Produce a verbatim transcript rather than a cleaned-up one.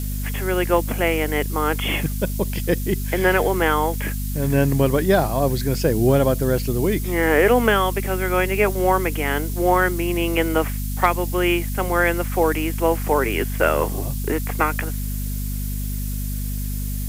to really go play in it much. Okay. And then it will melt. And then what about, yeah, I was going to say, what about the rest of the week? Yeah, it'll melt because we're going to get warm again. Warm meaning in the probably somewhere in the forties, low forties. So uh-huh. It's not going to